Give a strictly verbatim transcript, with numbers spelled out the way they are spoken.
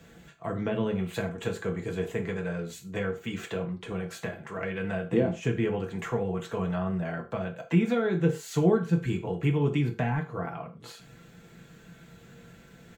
are meddling in San Francisco because they think of it as their fiefdom to an extent, right? And that they yeah. should be able to control what's going on there. But these are the sorts of people, people with these backgrounds,